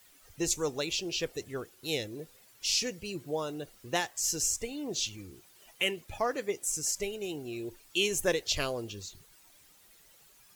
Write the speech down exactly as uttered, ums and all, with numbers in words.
this relationship that you're in should be one that sustains you. And part of it sustaining you is that it challenges you.